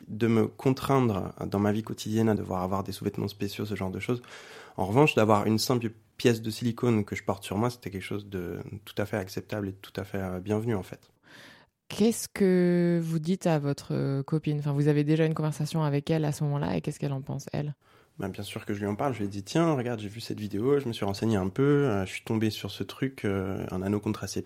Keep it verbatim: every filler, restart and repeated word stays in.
de me contraindre dans ma vie quotidienne à devoir avoir des sous-vêtements spéciaux, ce genre de choses. En revanche, d'avoir une simple pièce de silicone que je porte sur moi, c'était quelque chose de tout à fait acceptable et tout à fait bienvenu en fait. Qu'est-ce que vous dites à votre copine ? Enfin, vous avez déjà une conversation avec elle à ce moment-là et qu'est-ce qu'elle en pense, elle ? Ben, bien sûr que je lui en parle, je lui ai dit tiens, regarde, j'ai vu cette vidéo, je me suis renseigné un peu, euh, je suis tombé sur ce truc, euh, un anneau contraceptif